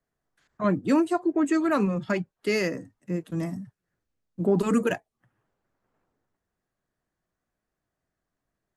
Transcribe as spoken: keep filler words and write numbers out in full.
あ、よんひゃくごじゅうグラム入って、えっとね、ごドルぐらい。